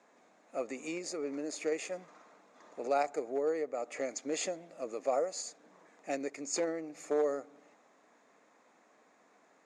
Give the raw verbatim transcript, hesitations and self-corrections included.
of the ease of administration, the lack of worry about transmission of the virus, and the concern for